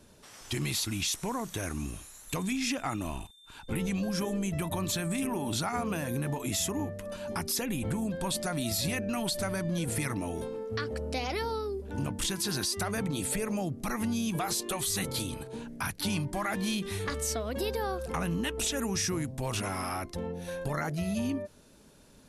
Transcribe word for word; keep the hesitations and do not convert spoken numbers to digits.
Ty myslíš sporotermu? To víš, že ano. Lidi můžou mít dokonce vilu, zámek nebo i srub a celý dům postaví s jednou stavební firmou. A kterou? No přece se stavební firmou první Vastov Setín. A tím poradí... A co, dědo? Ale nepřerušuj pořád. Poradí jim,